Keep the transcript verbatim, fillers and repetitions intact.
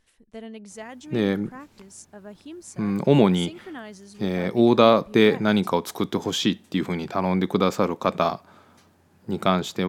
で、うん、主に、えー、オーダーで何かを作ってほしいっていうふうに頼んでくださる方に関して